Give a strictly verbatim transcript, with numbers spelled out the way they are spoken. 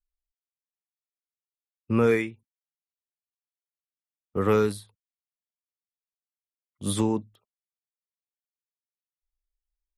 măj, râz, zud.